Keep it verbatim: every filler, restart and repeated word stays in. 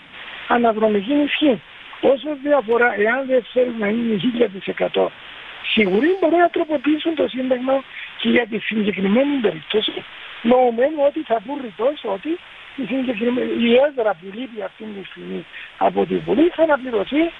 αναδρομική νησί. Όσο διαφορά, εάν δεν θέλουν να είναι χίλια τοις εκατό σίγουροι, μπορούν να τροποποιήσουν το Σύνταγμα και για τη συγκεκριμένη περίπτωση, νοουμένου ότι θα πούν ρητός ότι η, η έδρα που λείπει αυτή τη στιγμή από τη Βουλή θα αναπληρωθεί